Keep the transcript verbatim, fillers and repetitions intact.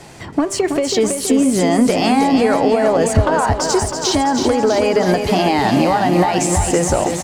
Once your fish is seasoned and your oil is hot, just gently lay it in the pan. You want a nice sizzle.